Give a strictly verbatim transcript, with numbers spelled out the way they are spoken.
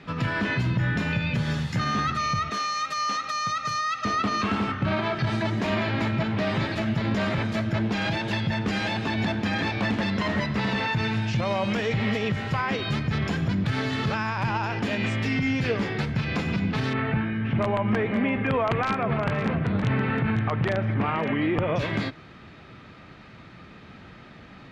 Sure make me fight like and steal. Sure make me do a lot of things against my will.